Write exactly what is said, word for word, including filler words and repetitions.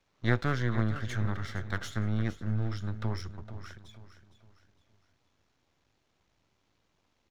Я тоже его не хочу нарушать, так что мне нужно тоже покушать.